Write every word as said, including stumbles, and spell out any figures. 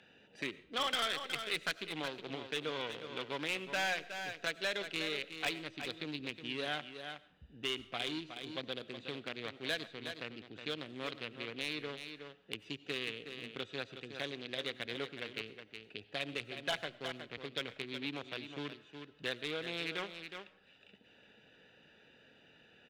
Sí, no, no, es, es así como, como usted lo, lo comenta. Está claro que hay una situación de inequidad del país en cuanto a la atención cardiovascular, eso no está en discusión. Al norte, en Río Negro, existe un proceso asistencial en el área cardiológica que, que está en desventaja con respecto a los que vivimos al sur del Río Negro.